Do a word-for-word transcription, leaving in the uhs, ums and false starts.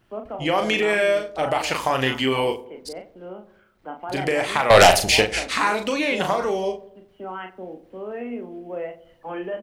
یا میره بخش خانگی و به حرارت میشه. هر دوی اینها رو